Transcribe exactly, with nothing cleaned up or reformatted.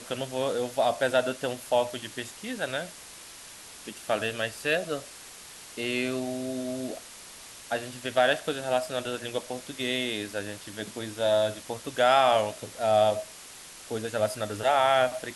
Eu não vou, eu, apesar de eu ter um foco de pesquisa, né? Que eu te falei mais cedo, eu a gente vê várias coisas relacionadas à língua portuguesa, a gente vê coisa de Portugal, ah, coisas relacionadas à África.